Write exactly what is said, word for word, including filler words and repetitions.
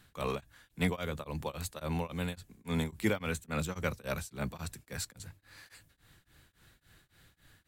Kalle niin kuin aikataulun puolesta. Ja mulla meni niin kuin kirjaimellisesti mennä joka kerta jäädä silleen pahasti kesken se.